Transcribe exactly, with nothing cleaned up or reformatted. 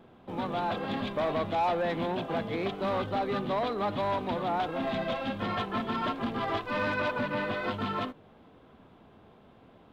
Todo cabe en un frasquito sabiéndolo acomodar.